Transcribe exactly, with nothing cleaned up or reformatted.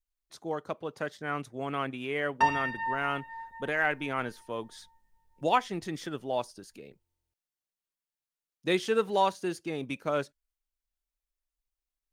score a couple of touchdowns, one on the air, one on the ground. But I gotta be honest, folks. Washington should have lost this game. They should have lost this game because